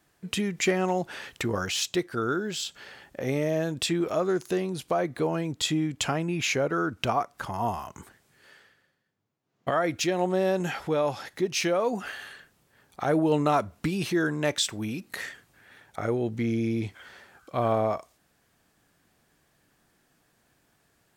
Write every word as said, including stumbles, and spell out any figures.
YouTube channel, to our stickers, and to other things by going to tiny shutter dot com. All right, gentlemen. Well, good show. I will not be here next week. I will be uh,